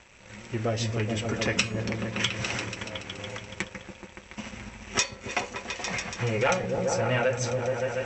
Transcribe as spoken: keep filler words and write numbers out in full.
You're basically just protecting it. There you go. So now that's